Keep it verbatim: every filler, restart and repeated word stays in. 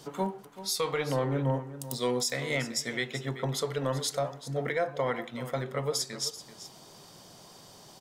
sobrenome no Zoho C R M. Você vê que aqui o campo sobrenome está como obrigatório, que nem eu falei para vocês.